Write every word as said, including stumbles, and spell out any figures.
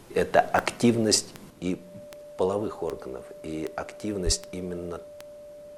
это активность и половых органов, и активность именно